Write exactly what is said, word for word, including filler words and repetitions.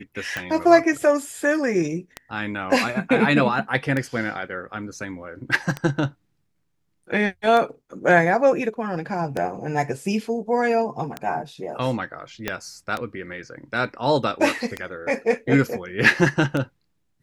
the same. I feel like it's so silly. I know. I I, I know. I, I can't explain it either. I'm the same way. Yeah, like, I will eat a corn on the cob though, and like a seafood broil. Oh my gosh, yes. Oh my gosh, yes, that would be amazing. That all of that works together beautifully.